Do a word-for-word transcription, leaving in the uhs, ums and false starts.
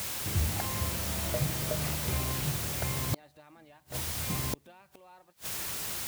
Ya sudah aman ya. Sudah keluar